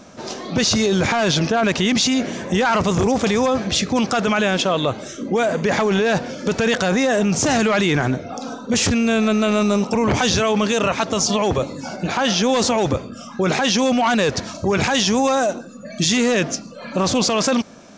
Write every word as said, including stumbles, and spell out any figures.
باش الحاج نتاعنا كي يمشي يعرف الظروف اللي هو باش يكون قادم عليها ان شاء الله، وبحول الله بالطريقه هذه نسهلوا عليه نحن، مش نقولوا له الحج راهو من غير حتى صعوبه. الحج هو صعوبه، والحج هو معاناه، والحج هو جهاد. الرسول صلى الله عليه وسلم